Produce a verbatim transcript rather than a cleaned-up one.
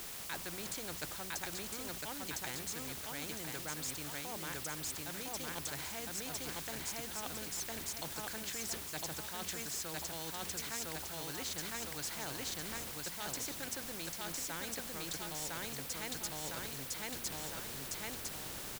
At the meeting of the contact At the meeting of the on defense of Ukraine in the Ramstein format, the Ramstein a meeting of the heads, a meeting of the heads departments of the countries that are part of the so-called tank coalition was held. The participants of the meeting signed of the meeting signed intent of intent of intent